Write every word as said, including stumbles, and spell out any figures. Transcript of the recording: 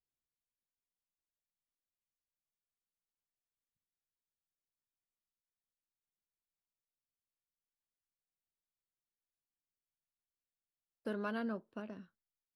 Tu hermana no para.